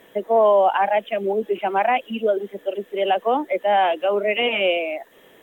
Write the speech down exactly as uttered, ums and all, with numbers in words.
zeko arratsa mugitu xamarra, hiru aldiz etorri zirelako, eta gaur ere